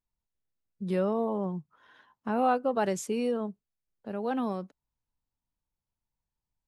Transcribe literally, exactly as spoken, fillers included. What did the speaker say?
Yo hago algo parecido, pero bueno,